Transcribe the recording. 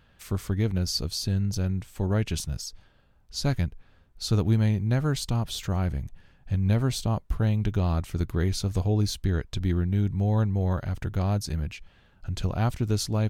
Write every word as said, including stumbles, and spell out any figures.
for forgiveness of sins and for righteousness. Second, so that we may never stop striving and never stop praying to God for the grace of the Holy Spirit to be renewed more and more after God's image, until after this life